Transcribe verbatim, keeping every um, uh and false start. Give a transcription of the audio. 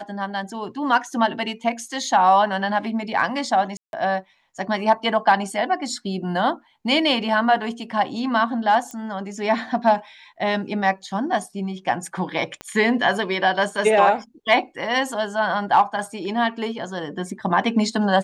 und haben dann so, du magst du mal über die Texte schauen? Und dann habe ich mir die angeschaut und ich äh, sag mal, die habt ihr doch gar nicht selber geschrieben, ne? Nee, nee, die haben wir durch die K I machen lassen. Und die so, ja, aber ähm, ihr merkt schon, dass die nicht ganz korrekt sind. Also weder, dass das ja. Deutsch korrekt ist also, und auch, dass die inhaltlich, also dass die Grammatik nicht stimmt, dass